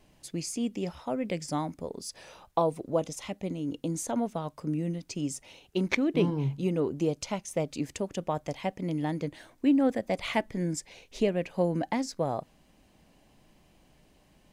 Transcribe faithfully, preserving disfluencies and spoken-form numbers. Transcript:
We see the horrid examples of what is happening in some of our communities, including, mm. you know, the attacks that you've talked about that happen in London. We know that that happens here at home as well.